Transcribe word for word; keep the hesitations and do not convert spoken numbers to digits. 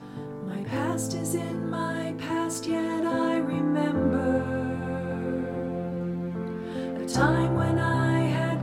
My past is in my past, yet I remember a time when I